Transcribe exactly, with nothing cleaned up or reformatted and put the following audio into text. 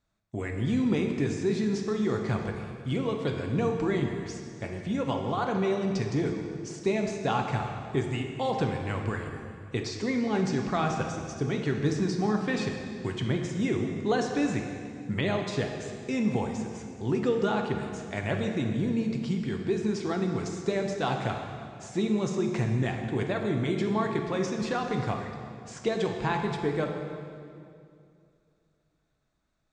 When you make decisions for your company, you look for the no-brainers. And if you have a lot of mailing to do, Stamps dot com is the ultimate no-brainer. It streamlines your processes to make your business more efficient, which makes you less busy. Mail checks, invoices, legal documents, and everything you need to keep your business running with Stamps dot com. Seamlessly connect with every major marketplace and shopping cart. Schedule package pickup